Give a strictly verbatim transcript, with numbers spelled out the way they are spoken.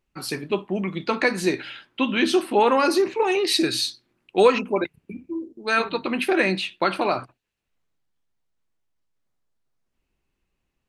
servidor público. Então, quer dizer, tudo isso foram as influências. Hoje, por exemplo, é totalmente diferente. Pode falar.